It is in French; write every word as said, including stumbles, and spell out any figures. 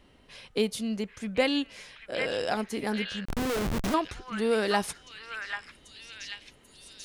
est une des plus belles, euh, un, un des plus beaux exemples de la